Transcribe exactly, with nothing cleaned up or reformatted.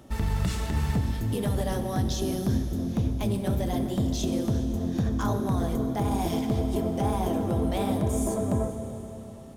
You know that I want you, and you know that I need you. I want it bad, you bad romance.